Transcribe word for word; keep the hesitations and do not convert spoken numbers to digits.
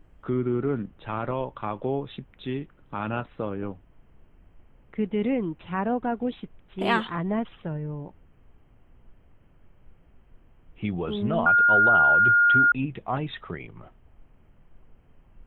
그들은 자러 가고 싶지 않았어요. 그들은 자러 가고 싶지 야. 않았어요. He was 음. not allowed to eat ice cream.